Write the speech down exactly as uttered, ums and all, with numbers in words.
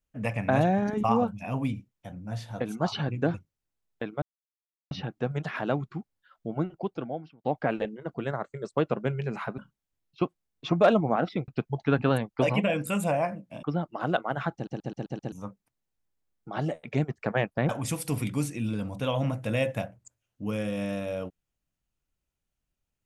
ده كان مشهد أيوه، صعب أوي، كان مشهد صعب المشهد ده جدا. المشهد ده من حلاوته ومن كتر ما هو مش متوقع، لاننا كلنا عارفين سبايدر مان مين اللي حبيبها. شوف، شوف بقى لما ما عرفش ان كنت تموت كده كده هينقذها. أكيد هينقذها يعني. ينقذها معلق معانا حتى تل- تل- تل- تل- تل- بالظبط. معلق جامد كمان، فاهم. لا، وشفته في الجزء اللي لما طلعوا هما التلاتة و...